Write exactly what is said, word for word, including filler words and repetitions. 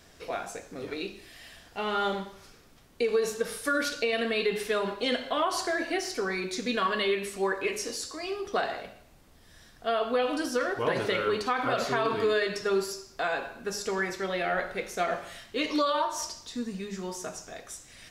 classic movie. Yeah. Um, it was the first animated film in Oscar history to be nominated for its screenplay. Uh, well deserved, well I deserved. think. We talk about Absolutely. how good those uh, the stories really are at Pixar. It lost to The Usual Suspects.